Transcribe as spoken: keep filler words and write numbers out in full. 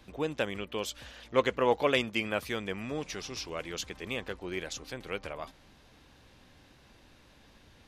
cincuenta minutos, lo que provocó la indignación de muchos usuarios que tenían que acudir a su centro de trabajo.